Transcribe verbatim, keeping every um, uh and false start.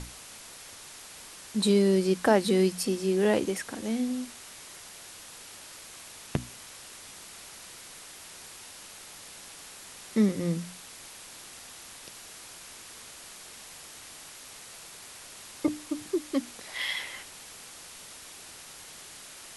じゅうじかじゅういちじぐらいですかね。うんうん。